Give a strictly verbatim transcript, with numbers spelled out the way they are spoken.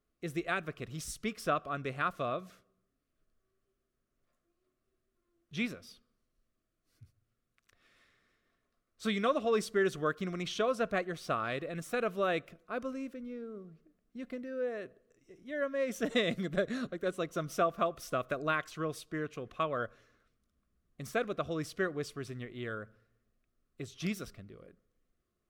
is the advocate. He speaks up on behalf of Jesus. So you know the Holy Spirit is working when he shows up at your side, and instead of like, I believe in you, you can do it, you're amazing, like that's like some self-help stuff that lacks real spiritual power. Instead, what the Holy Spirit whispers in your ear is Jesus can do it.